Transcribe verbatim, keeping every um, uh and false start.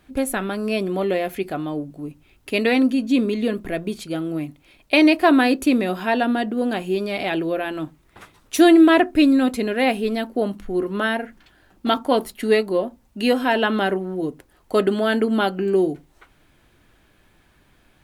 pesa mang'eny moloyo Afrika ma Ugwe, kendo en gi ji milion prabich gang'wen. En e kama itime ohala maduong' ahinya e alworano. Chuny mar pinyno otenore ahinya kuom pur mar makoth chwego gi ohala mar wuoth kod mwandu mag lowo.